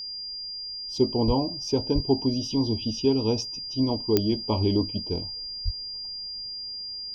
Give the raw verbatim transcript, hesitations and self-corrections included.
Cependant, certaines propositions officielles restent inemployées par les locuteurs.